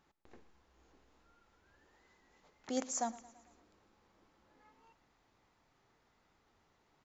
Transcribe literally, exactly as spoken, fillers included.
пицца